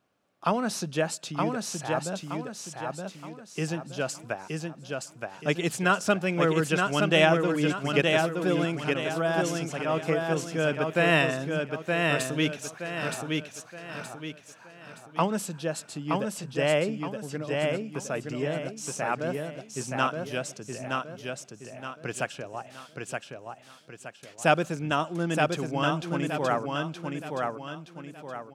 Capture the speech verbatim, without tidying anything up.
I want to suggest to you I want to suggest Sabbath, to you that Sabbath isn't just that. Isn't just that. Like it's not something where we're just one day out of the week, we get the filling, we get the rest. It's like okay, it feels good, but then, but then, rest of the week, rest of the week, rest of the week. I want to suggest to you that today we're going to open this idea that Sabbath is not just a day, is not just a day, but it's actually a life. But it's actually a life. But it's actually a life. Sabbath is not limited to one twenty-four hour, one twenty-four hour, one twenty-four hour.